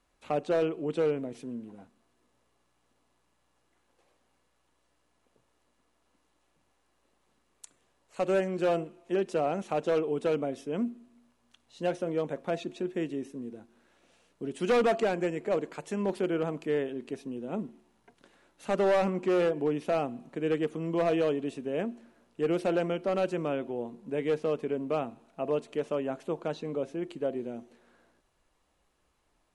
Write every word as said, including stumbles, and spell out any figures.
사 절, 오 절 말씀입니다. 사도행전 일 장 사 절, 오 절 말씀, 신약성경 백팔십칠 페이지에 있습니다. 우리 두 절밖에 안 되니까 우리 같은 목소리로 함께 읽겠습니다. 사도와 함께 모이사 그들에게 분부하여 이르시되 예루살렘을 떠나지 말고 내게서 들은 바 아버지께서 약속하신 것을 기다리라.